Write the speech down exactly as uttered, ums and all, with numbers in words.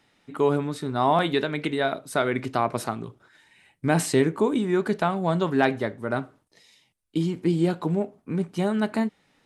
emocionado y yo también quería saber qué estaba pasando. Me acerco y veo que estaban jugando Blackjack, ¿verdad? Y veía cómo metían una cantidad